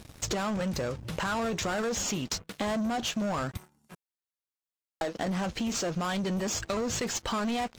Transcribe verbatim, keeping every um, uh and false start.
down window, power driver's seat, and much more. And have peace of mind in this oh six Pontiac